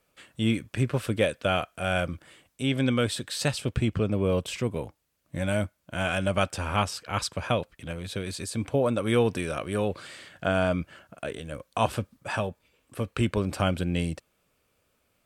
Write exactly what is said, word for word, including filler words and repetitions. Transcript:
You people forget that um, even the most successful people in the world struggle, you know, uh, and have had to ask ask for help, you know. So it's it's important that we all do that. We all, um, you know, offer help for people in times of need.